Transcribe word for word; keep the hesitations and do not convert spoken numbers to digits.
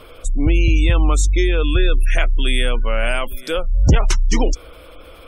Me and my skill live happily ever after. Yeah, you gon'